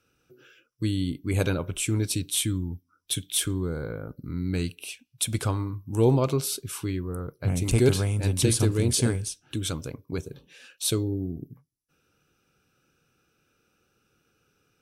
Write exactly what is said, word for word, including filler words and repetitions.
we we had an opportunity to to to uh, make to become role models if we were acting right, good and, and take the reins serious. And do something with it. So